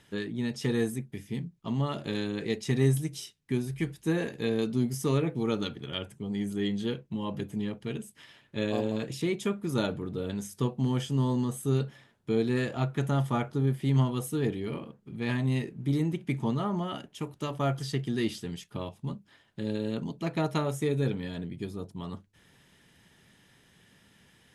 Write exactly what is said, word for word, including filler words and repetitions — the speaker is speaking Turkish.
E, yine çerezlik bir film ama e, ya çerezlik gözüküp de e, duygusal olarak vurabilir. Artık onu izleyince muhabbetini yaparız. Tamam. E, şey çok güzel burada. Hani stop motion olması böyle hakikaten farklı bir film havası veriyor ve hani bilindik bir konu ama çok daha farklı şekilde işlemiş Kaufman. E, mutlaka tavsiye ederim yani bir göz atmanı.